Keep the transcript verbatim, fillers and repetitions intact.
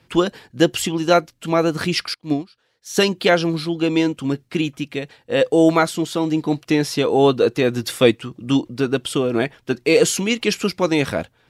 da possibilidade de tomada de riscos comuns, sem que haja um julgamento, uma crítica uh, ou uma assunção de incompetência ou de, até de defeito do, de, da pessoa, não é? Portanto, é assumir que as pessoas podem errar.